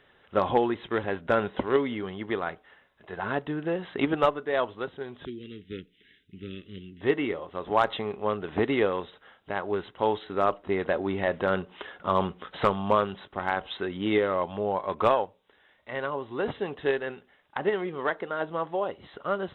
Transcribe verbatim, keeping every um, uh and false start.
the Holy Spirit has done through you, and you be like, did I do this? Even the other day I was listening to one of the, the um, videos. I was watching one of the videos that was posted up there that we had done um, some months, perhaps a year or more ago. And I was listening to it, and I didn't even recognize my voice. Honestly,